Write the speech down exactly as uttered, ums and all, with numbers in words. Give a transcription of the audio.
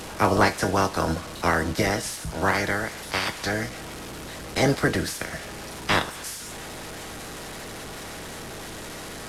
I would like to welcome our guest, writer, actor, and producer, Alex.